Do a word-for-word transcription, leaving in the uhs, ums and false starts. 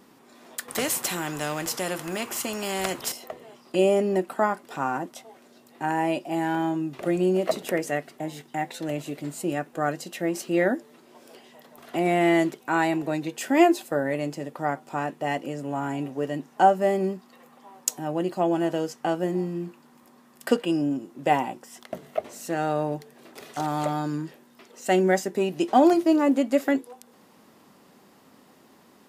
This time, though, instead of mixing it in the crock pot, I am bringing it to Trace. As, actually, as you can see, I've brought it to Trace here. And I am going to transfer it into the crock pot that is lined with an oven, uh, what do you call one of those oven cooking bags. So, um, same recipe. The only thing I did different